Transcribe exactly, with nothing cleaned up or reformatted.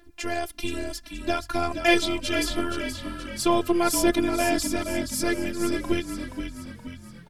DraftKings dot com, as you just heard. So for my second and last segment, really quick.